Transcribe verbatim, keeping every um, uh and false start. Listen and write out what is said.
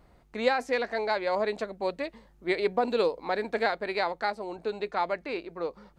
క్రియాశీలకంగా వ్యవహరించకపోతే ఇబ్బందులు మరింతగా పెరిగే అవకాశం ఉంటుంది. కాబట్టి ఇప్పుడు